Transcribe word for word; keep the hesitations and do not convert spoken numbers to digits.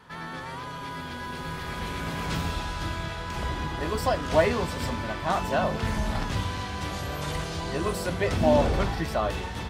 It looks like Wales or something, I can't tell. It looks a bit more countryside-y.